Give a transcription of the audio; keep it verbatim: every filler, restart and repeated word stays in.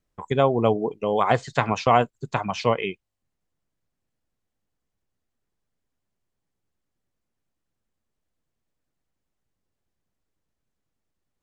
وكده، ولو لو عايز تفتح مشروع، عايز تفتح مشروع ايه؟